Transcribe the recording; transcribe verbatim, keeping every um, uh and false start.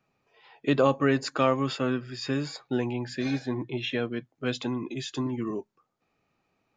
It operates cargo services linking cities in Asia with Western and Eastern Europe.